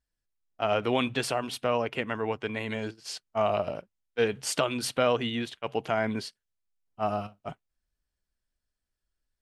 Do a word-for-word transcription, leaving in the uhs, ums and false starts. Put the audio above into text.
Uh, the one disarm spell, I can't remember what the name is. Uh, the stun spell he used a couple times. Uh,